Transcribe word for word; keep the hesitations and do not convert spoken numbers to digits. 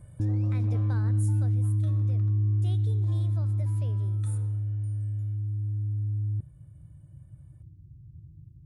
and departs for his kingdom, taking leave of the fairies.